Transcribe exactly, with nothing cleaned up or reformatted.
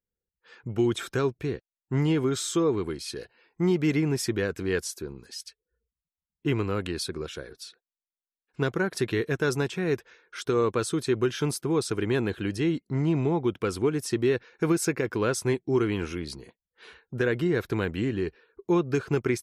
Будь в толпе, не высовывайся, не бери на себя ответственность. И многие соглашаются. На практике это означает, что, по сути, большинство современных людей не могут позволить себе высококлассный уровень жизни. Дорогие автомобили, отдых на престижных